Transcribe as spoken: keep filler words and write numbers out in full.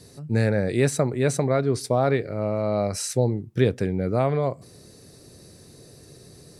Ne, ne, jesam, jesam radio u stvari uh, svom prijatelju nedavno.